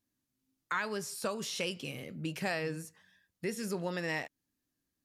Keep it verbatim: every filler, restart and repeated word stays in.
I was so shaken because this is a woman that